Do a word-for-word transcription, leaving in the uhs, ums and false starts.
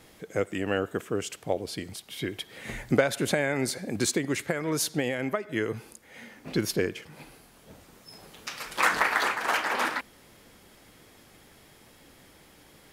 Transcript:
at the America First Policy Institute. Ambassador Sands and distinguished panelists, may I invite you to the stage.